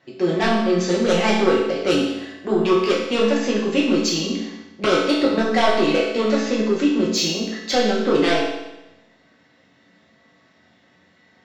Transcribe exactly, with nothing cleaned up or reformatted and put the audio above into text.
từ năm đến dưới mười hai tuổi tại tỉnh đủ điều kiện tiêm vaccine Covid mười chín để tiếp tục nâng cao tỷ lệ tiêm vaccine Covid mười chín cho nhóm tuổi này.